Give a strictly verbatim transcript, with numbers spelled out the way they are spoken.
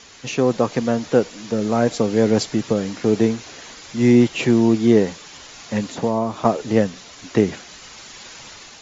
The show documented the lives of various people, including Yu Zhuye and Chua Hak Lien, Dave.